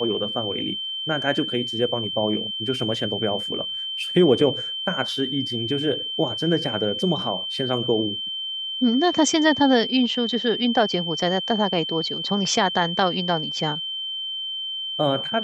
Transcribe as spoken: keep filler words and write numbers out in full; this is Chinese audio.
邮的范围里，那他就可以直接帮你包邮，你就什么钱都不要付了。所以我就大吃一惊，就是哇，真的假的这么好？线上购物。嗯，那他现在他的运输就是运到柬埔寨，大大大概多久？从你下单到运到你家？呃，他